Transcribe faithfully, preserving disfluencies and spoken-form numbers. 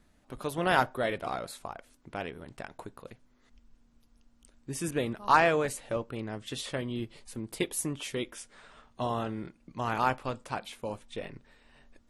Because when I upgraded i O S five, the battery went down quickly. This has been iOS Helping. I've just shown you some tips and tricks on my iPod Touch fourth gen.